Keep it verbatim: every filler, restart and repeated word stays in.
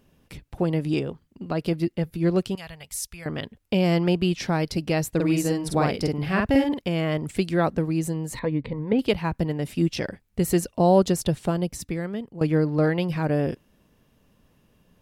point of view. Like if if you're looking at an experiment and maybe try to guess the, the reasons why it didn't happen and figure out the reasons how you can make it happen in the future. This is all just a fun experiment where you're learning how to